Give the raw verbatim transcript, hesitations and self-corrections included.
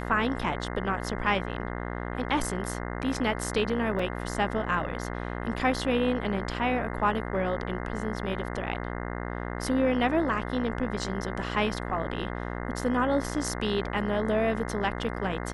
fine catch but not surprising. In essence, these nets stayed in our wake for several hours, incarcerating an entire aquatic world in prisons made of thread. So we were never lacking in provisions of the highest quality, which the Nautilus's speed and the allure of its electric lights